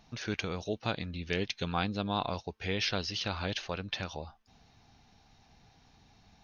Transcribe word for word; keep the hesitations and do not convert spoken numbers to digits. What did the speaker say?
führte Europa in die Welt gemeinsamer europäischer Sicherheit vor dem Terror.